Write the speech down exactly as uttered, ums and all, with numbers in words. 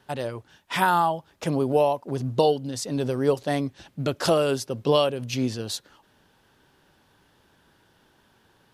How can we walk with boldness into the real thing? Because the blood of Jesus